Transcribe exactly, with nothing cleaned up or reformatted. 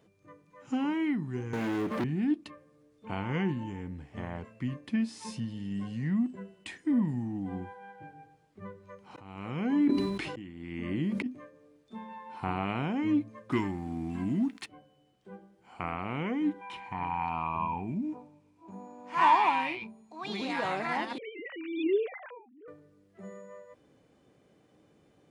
Hi, Rabbit. I am happy to see you too. Hi, Pig. Hi, Goat. Hi, Cow. Hi, we are happy.